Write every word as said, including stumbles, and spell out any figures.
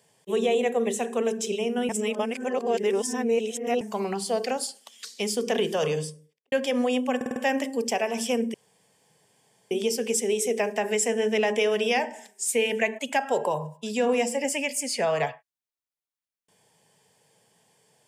Voy a ir a conversar con los chilenos y ponerlos como nosotros en sus territorios. Creo que es muy importante escuchar a la gente. Y eso que se dice tantas veces desde la teoría se practica poco. Y yo voy a hacer ese ejercicio ahora.